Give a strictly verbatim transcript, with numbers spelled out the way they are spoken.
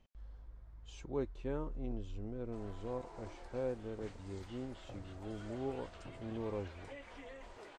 S wakka i nezmer ad nẓer acḥal ara d-yalin seg wumuɣ n uraju.